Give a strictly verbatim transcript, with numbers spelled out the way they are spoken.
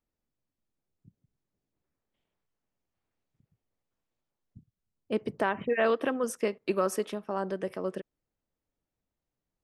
Epitáfio é outra música, igual você tinha falado daquela outra.